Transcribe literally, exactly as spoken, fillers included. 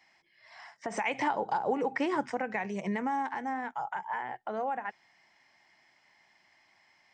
فساعتها أ- اقول اوكي هتفرج عليها، انما انا أ- أ- ادور على